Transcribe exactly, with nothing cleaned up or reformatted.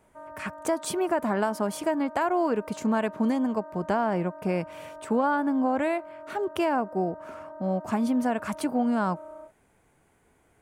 각자 취미가 달라서 시간을 따로 이렇게 주말에 보내는 것보다 이렇게 좋아하는 거를 함께하고 어, 관심사를 같이 공유하고